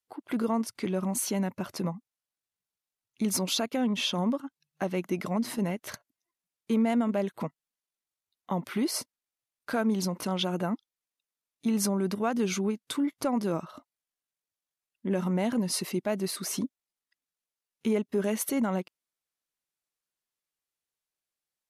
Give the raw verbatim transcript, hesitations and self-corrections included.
beaucoup plus grande que leur ancien appartement. Ils ont chacun une chambre avec des grandes fenêtres et même un balcon. En plus, comme ils ont un jardin, ils ont le droit de jouer tout le temps dehors. Leur mère ne se fait pas de soucis et elle peut rester dans la